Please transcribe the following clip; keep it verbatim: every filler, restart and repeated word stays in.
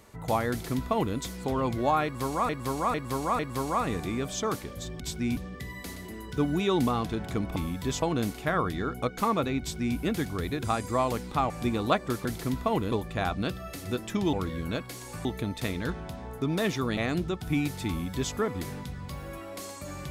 Required components for a wide variety, variety, variety, variety of circuits. It's the The wheel-mounted component carrier accommodates the integrated hydraulic power, the electrical component cabinet, the tool unit, container, the measuring, and the P T distributor.